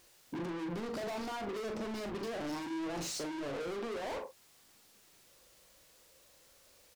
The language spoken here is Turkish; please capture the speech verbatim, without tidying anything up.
Büyük adamlar bile yapamayabiliyor, yani yaşlarında oluyor.